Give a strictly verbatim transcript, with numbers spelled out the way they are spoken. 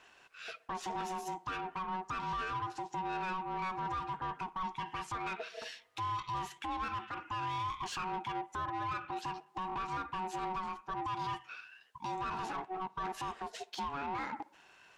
Solicitando voluntariado, sostenida una boda de cualquier persona que escriba de parte de esa cantora, pues tengas la pensión de responderles y darles algún consejo si quieren, ¿no?